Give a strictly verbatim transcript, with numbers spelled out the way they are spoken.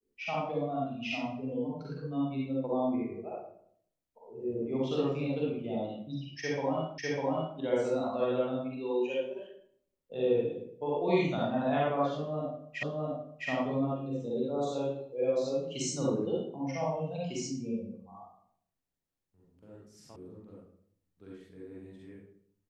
Şampiyonlar Ligi şampiyonu olan takımdan birine falan veriyorlar. Ee, yoksa Rafinha tabii ki yani ilk üçe falan üçe falan girer, zaten adaylardan biri de olacaktır. Ee, o, o yüzden yani eğer Barcelona Şampiyonlar Ligi'nde finalde Galatasaray'da kupayı alsaydı kesin alırdı. Ama şu an o yüzden kesin diyemiyorum abi. Ben sanmıyorum da bu da işte dediğin gibi